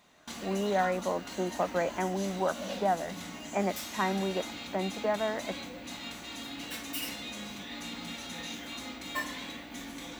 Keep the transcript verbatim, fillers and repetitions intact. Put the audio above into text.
we are able to incorporate and we work together. And it's time we get to spend together. It's